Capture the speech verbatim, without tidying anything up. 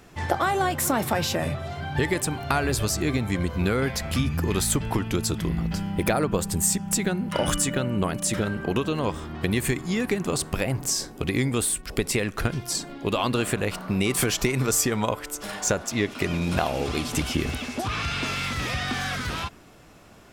The I Like Sci-Fi Show. Hier geht es um alles, was irgendwie mit Nerd, Geek oder Subkultur zu tun hat. Egal ob aus den siebzigern, achtzigern, neunzigern oder danach. Wenn ihr für irgendwas brennt oder irgendwas speziell könnt oder andere vielleicht nicht verstehen, was ihr macht, seid ihr genau richtig hier.